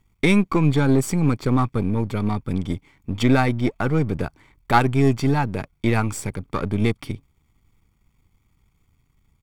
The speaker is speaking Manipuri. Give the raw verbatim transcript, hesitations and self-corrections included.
ꯏꯪ ꯀꯨꯝꯖꯥ ꯂꯤꯁꯤꯡ ꯑꯃ ꯆꯃꯥꯄꯟ ꯃꯧꯗ꯭ꯔꯥ ꯃꯥꯄꯟꯒꯤ ꯖꯨꯂꯥꯏꯒꯤ ꯑꯔꯣꯏꯕꯗ ꯀꯥꯔꯒꯤꯜ ꯖꯤꯂꯥꯗ ꯏꯔꯥꯡ ꯁꯥꯒꯠꯄ ꯑꯗꯨ ꯂꯦꯞꯈꯤ꯫